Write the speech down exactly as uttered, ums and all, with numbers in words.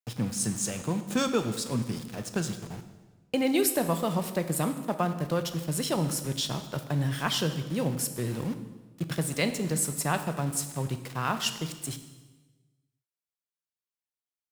Rechnungszinssenkung für Berufsunfähigkeitsversicherung. In den News der Woche hofft der Gesamtverband der deutschen Versicherungswirtschaft auf eine rasche Regierungsbildung. Die Präsidentin des Sozialverbands V D K spricht sich